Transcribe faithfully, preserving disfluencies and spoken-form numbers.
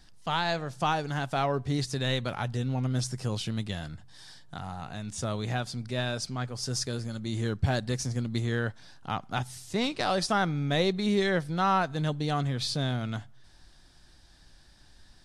five or five and a half hour piece today, but I didn't want to miss the kill stream again. Uh, and so we have some guests. Michael Cisco is going to be here. Pat Dixon's going to be here. Uh, I think Alex Stein may be here. If not, then he'll be on here soon.